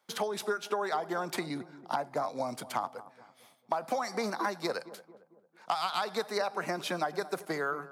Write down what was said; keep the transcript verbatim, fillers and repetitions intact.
Holy Spirit story, I guarantee you, I've got one to top it. My point being, I get it. I, I get the apprehension. I get the fear.